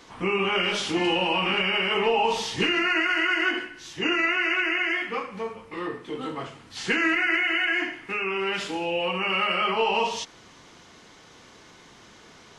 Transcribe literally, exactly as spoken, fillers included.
Le suonerò sì, sì, no, no, no, too, too much. Sì, le suonerò sì.